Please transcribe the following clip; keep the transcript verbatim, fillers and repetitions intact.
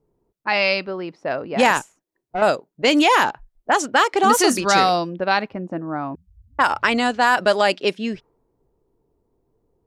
I believe so, yes. Yeah. Oh, then yeah. That's that could also be true. This is Rome. The Vatican's in Rome. Yeah, I know that, but like if you